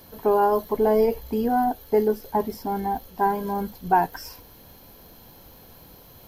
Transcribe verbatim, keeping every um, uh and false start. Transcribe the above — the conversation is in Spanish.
Aprobado por la directiva de los Arizona Diamondbacks.